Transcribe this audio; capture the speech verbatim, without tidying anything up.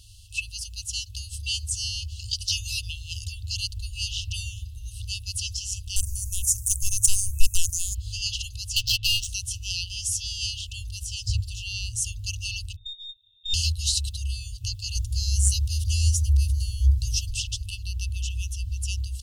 Przewozu pacjentów między oddziałami karetką jeżdżą głównie pacjenci z interwencji z operacją badania. Jeżdżą pacjenci do stacji dializ i jeżdżą pacjenci, którzy są kardiologami. Jakość, którą ta karetka zapewnia, jest na pewno dużym przyczynkiem do tego, że więcej pacjentów